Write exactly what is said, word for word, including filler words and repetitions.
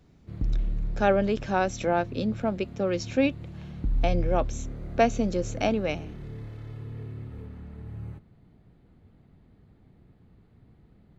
Currently, cars drive in from Victoria Street and drops passengers anywhere.